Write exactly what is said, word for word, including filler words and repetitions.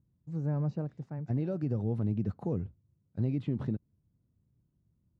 וזה ממש על הכתפיים. אני לא אגיד הרוב, אני אגיד הכל. אני אגיד שמבחינת...